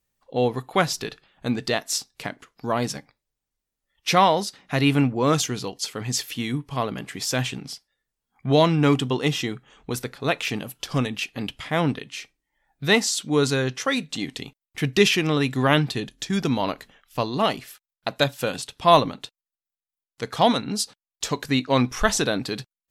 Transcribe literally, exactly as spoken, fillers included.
or requested, and the debts kept rising. Charles had even worse results from his few parliamentary sessions. One notable issue was the collection of tonnage and poundage. This was a trade duty traditionally granted to the monarch for life at their first parliament. The Commons took the unprecedented